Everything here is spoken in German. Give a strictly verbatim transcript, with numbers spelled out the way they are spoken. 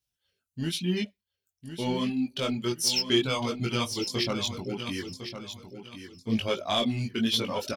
Müsli und dann wird's später heute Mittag wird's wahrscheinlich 'n Brot geben. Und heute Abend bin ich dann auf der